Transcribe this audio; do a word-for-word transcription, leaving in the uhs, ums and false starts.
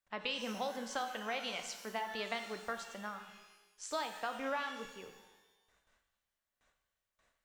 I bade him hold himself in readiness, for that the event would burst anon. Slife, I'll be round with you.